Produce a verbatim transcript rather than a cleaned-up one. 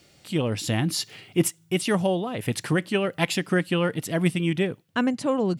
sense, it's it's your whole life. It's curricular, extracurricular, it's everything you do. I'm in total